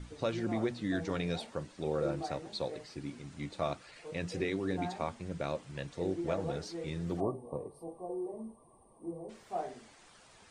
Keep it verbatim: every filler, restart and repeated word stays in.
Pleasure to be with you. You're joining us from Florida. I'm south of Salt Lake City in Utah. And today we're going to be talking about mental wellness in the workplace.